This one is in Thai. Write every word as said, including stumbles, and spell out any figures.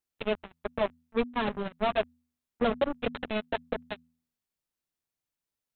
เอกสารประกอบวิชาเรียนว่าแบบเราต้องเก็บคะแนนจาก